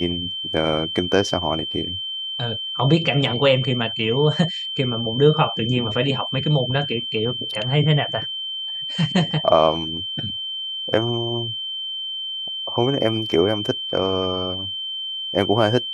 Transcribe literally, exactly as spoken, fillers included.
nhìn ờ, kinh tế xã hội này kia. Ờ, không biết cảm nhận của em khi mà kiểu khi mà một đứa khoa học tự nhiên mà phải đi học mấy cái môn đó, kiểu kiểu cảm thấy thế nào ta? Ờm, em không biết, em kiểu em thích ờ, em cũng hơi thích